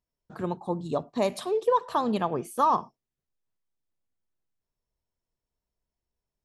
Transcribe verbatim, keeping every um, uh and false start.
그러면 거기 옆에 청기화타운이라고 있어?